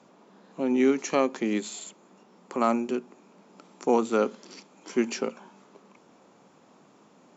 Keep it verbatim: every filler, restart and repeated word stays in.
A new track is planned for the future.